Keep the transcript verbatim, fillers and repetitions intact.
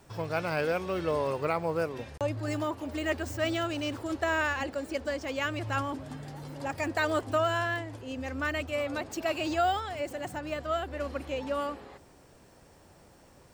Con ganas de verlo y lo logramos verlo. Hoy pudimos cumplir nuestro sueño, venir juntas al concierto de Chayanne, y estábamos, las cantamos todas, y mi hermana, que es más chica que yo, se las sabía todas, pero porque yo